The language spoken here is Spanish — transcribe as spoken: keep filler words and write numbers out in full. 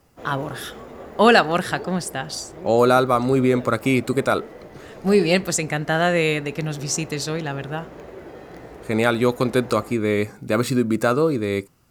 A Borja. Hola Borja, ¿cómo estás? Hola Alba, muy bien por aquí. ¿Tú qué tal? Muy bien, pues encantada de, de que nos visites hoy, la verdad. Genial, yo contento aquí de, de haber sido invitado y de